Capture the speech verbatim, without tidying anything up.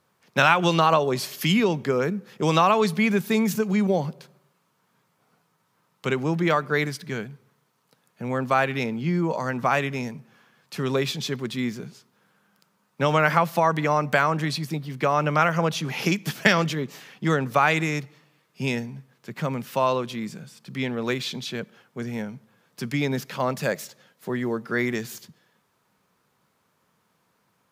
Now, that will not always feel good. It will not always be the things that we want, but it will be our greatest good. And we're invited in. You are invited in to relationship with Jesus. No matter how far beyond boundaries you think you've gone, no matter how much you hate the boundary, you are invited in to come and follow Jesus, to be in relationship with him, to be in this context for your greatest